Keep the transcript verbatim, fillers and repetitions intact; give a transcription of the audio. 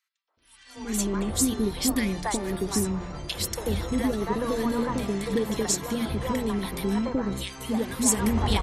Sin embargo, no está en tus manos. Estuve hablando de la filosofía de la planificación y ya no se cambia.